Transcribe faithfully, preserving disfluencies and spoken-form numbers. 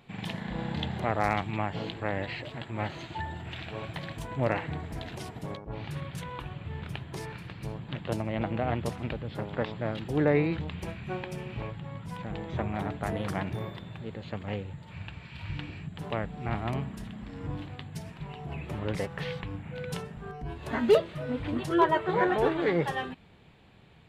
para mas fresh at mas mura. Ito na ngayon ang daan papunta doon sa fresh na gulay sa isang uh, taniman dito sa may part ng Muldex. Sabi? May tinik pala ito.